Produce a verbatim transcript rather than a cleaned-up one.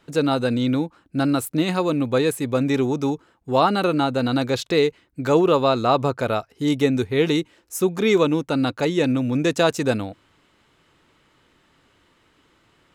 ರಾಜನಾದ ನೀನು ನನ್ನ ಸ್ನೇಹವನ್ನು ಬಯಸಿ ಬಂದಿರುವುದು ವಾನರನಾದ ನನಗಷ್ಟೇ ಗೌರವ ಲಾಭಕರ ಹೀಗೆಂದು ಹೇಳಿ ಸುಗ್ರೀವನು ತನ್ನ ಕೈಯನ್ನು ಮುಂದೆ ಚಾಚಿದನು.